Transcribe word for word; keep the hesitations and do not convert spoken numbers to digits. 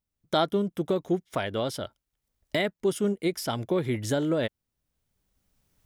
तातूंत तुका खूब फायदो आसा. ऍप पसून एक सामको हीट जाल्लो ऍप